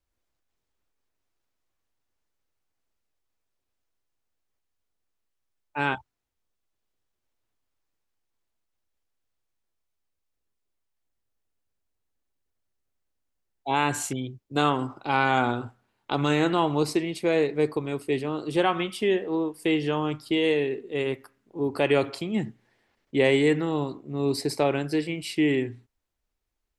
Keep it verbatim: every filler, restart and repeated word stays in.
Ah, ah, sim. Não, a, amanhã no almoço a gente vai, vai comer o feijão. Geralmente o feijão aqui é, é o carioquinha, e aí no, nos restaurantes a gente